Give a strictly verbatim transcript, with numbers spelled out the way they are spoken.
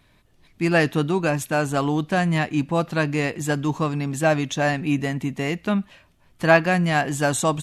Bila je to duga staza lutanja i potrage za duhovnim zavičajem i identitetom, traganja za sopstvenim